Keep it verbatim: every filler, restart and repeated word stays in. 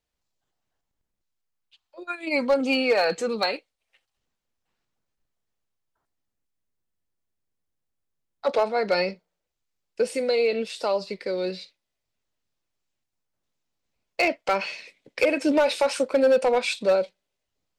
Oi, bom dia, tudo bem? Opa, vai bem. Estou assim meio nostálgica hoje. Epá, era tudo mais fácil quando ainda estava a estudar.